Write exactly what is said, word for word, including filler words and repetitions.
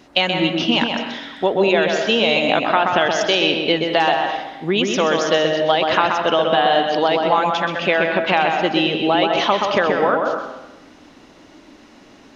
And we can't. What we are seeing across our state is that resources like hospital beds, like long-term care capacity, like healthcare work